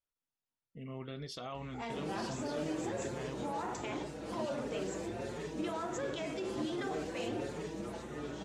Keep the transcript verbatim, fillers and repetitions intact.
Imawlan-is ɛawnen kra wussan. Hot and cold places. We also get the feel of pain